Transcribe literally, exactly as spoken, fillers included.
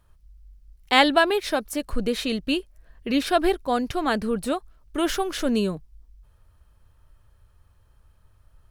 অ্যালবামের সবচেয়ে ক্ষুদে শিল্পী ঋষভের কণ্ঠমাধুর্য প্রশংসনীয়।